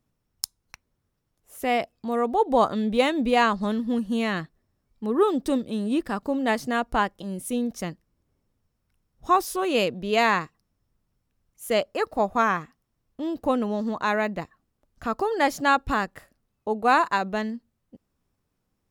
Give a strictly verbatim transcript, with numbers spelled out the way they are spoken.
Sɛ morebobɔ mbeambea a hɔn ho hia a, morentum nnyi Kakum National Park nsi nkyɛn. Hɔ so yɛ bea a sɛ ekɔ hɔ a, nnkɔ no wo ho ara da. Kakum National Park, Oguaa Aban